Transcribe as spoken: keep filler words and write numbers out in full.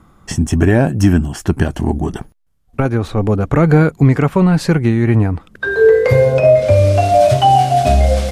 сентября девяносто пятого года. Радио «Свобода», Прага. У микрофона Сергей Юринян.